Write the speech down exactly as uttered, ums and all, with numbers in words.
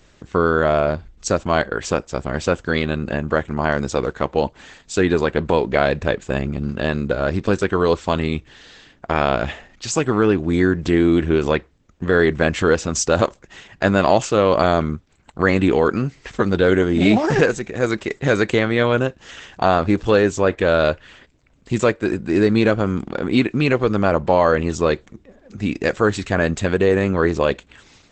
for uh, Seth Meyer, or Seth, Seth Meyer, Seth Green and, and Breckin Meyer and this other couple. So he does like a boat guide type thing, and and uh, he plays like a really funny, uh, just like a really weird dude who is like very adventurous and stuff. And then also um, Randy Orton from the W W E has a, has a has a cameo in it. Um, he plays like a he's like the, they meet up him meet up with him at a bar, and he's like the at first he's kind of intimidating, where he's like,